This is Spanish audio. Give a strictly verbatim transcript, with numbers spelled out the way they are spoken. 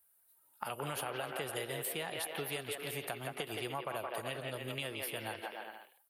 Algunos hablantes de herencia estudian explícitamente el idioma para obtener un dominio adicional.